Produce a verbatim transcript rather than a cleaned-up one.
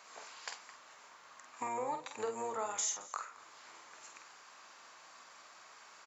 мот до мурашек.